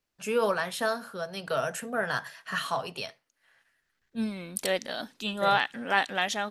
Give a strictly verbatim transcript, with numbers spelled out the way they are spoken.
只有蓝山和那个 Chamberlain 还好一点。嗯，对的，因为对蓝蓝蓝山